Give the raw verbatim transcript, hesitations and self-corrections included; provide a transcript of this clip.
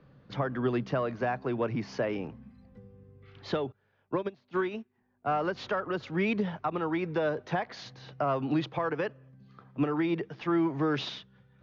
It's hard to really tell exactly what he's saying. So Romans three, uh, let's start, let's read. I'm going to read the text, um, at least part of it. I'm going to read through verse